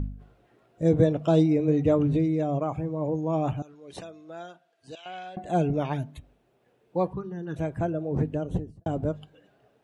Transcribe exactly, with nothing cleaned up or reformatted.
ابن قيم الجوزية رحمه الله المسمى زاد المعاد. وكنا نتكلم في الدرس السابق